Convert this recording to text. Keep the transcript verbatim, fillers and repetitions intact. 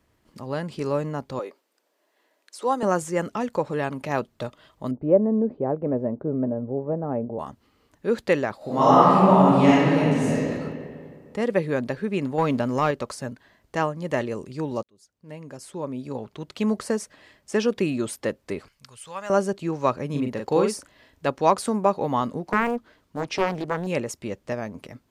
Olen Hiloina toi. Suomalaisien alkoholin käyttö on pienennyt jälkimmäisen kymmenen vuoden aikaa. Yhtellä huomioon Tervehyöntä hyvinvoinnan laitoksen tällä nedälillä jullatus Nenga Suomi juo tutkimuksessa se jotijustetti, kun suomalaiset juovat enimitä kois, da puaksumbak oman ukon, muutsoon liba mielespiettävänke.